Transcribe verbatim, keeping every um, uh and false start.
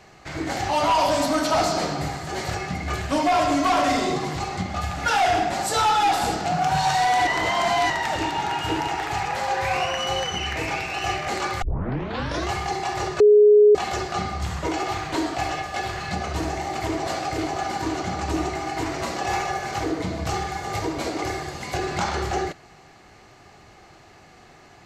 On all things percussion, the mighty, mighty Manchester!